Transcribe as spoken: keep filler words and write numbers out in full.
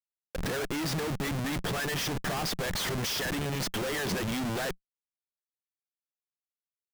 There is no big replenish of prospects from shedding these players that you let